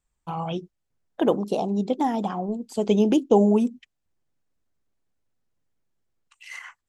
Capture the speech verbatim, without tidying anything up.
Rồi, có đụng chạm gì đến ai đâu, sao tự nhiên biết tôi?